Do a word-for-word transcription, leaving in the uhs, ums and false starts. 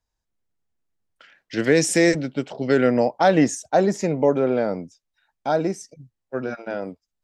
Je vais essayer de te trouver le nom. Alice. Alice in Borderland. Alice in Borderland.